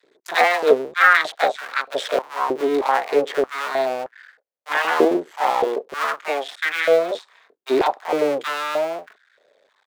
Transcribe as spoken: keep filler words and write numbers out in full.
Today, our special episode we are interviewing Adam from Marker Studios, the upcoming game